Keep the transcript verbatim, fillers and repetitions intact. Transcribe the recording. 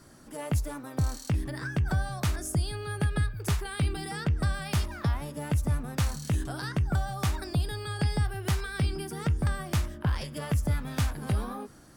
Got stamina, and I oh, I see another mountain to climb, but I, I got stamina. Oh, oh, I need another lover of mine, 'cause I, I got stamina. No.